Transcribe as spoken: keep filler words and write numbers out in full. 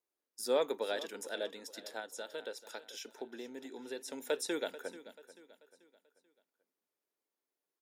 Sorge bereitet uns allerdings die Tatsache, dass praktische Probleme die Umsetzung verzögern könnten.